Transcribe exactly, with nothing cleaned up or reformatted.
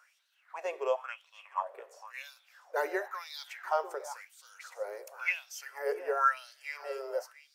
We think we'll open up a lot of markets. Now you're going after conferencing first, right? Yeah, so you're, you're uh, aiming